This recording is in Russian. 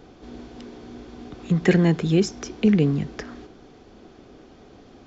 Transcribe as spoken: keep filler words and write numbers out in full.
интернет есть или нет?